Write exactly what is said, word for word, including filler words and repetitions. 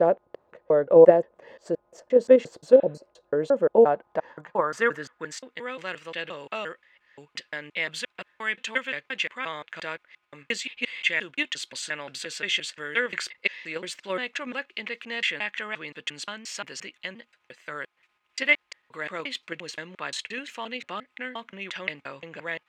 dot org or that suspicious observer dot org there is when so arrow that of the dead or and observatory prompt dot com is to beautiful and suspicious for the electromagnetic interconnection actor between the two suns is the end third today program is produced by Stu Funny Partner Tone and